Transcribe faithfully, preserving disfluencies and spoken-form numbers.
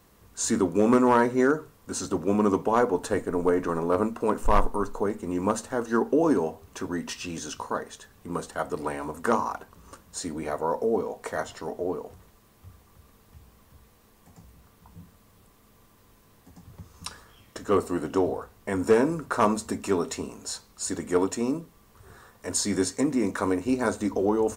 See the woman right here? This is the woman of the Bible taken away during eleven point five earthquake, and you must have your oil to reach Jesus Christ. You must have the Lamb of God. See, we have our oil, castor oil. To go through the door. And then comes the guillotines. See the guillotine? And see this Indian coming, he has the oil